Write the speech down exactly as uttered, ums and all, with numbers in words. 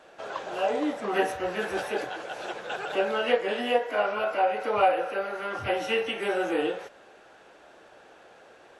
नाही थोडे पण माझ्या घरी एक कार्यक्रम आहे, त्याला पैशाची गरज आहे.